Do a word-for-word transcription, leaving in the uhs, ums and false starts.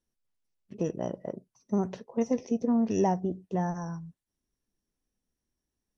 La, la, no recuerdo el título, la, la